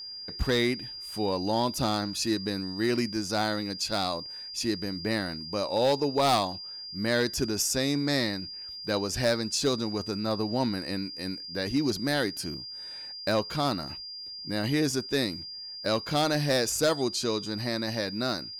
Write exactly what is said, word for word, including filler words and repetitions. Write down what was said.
prayed for a long time. She had been really desiring a child. She had been barren, but all the while married to the same man that was having children with another woman and, and that he was married to, Elkanah. Now, here's the thing. Elkanah had several children. Hannah had none.